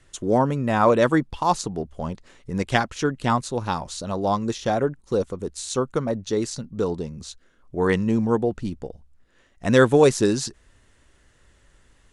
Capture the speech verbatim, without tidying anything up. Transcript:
swarming now at every possible point in the captured council house and along the shattered cliff of its circum-adjacent buildings, were innumerable people, and their voices,